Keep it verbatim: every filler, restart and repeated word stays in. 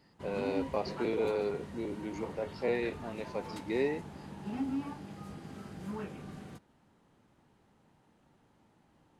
euh, parce que euh, le, le jour d'après, on est fatigué.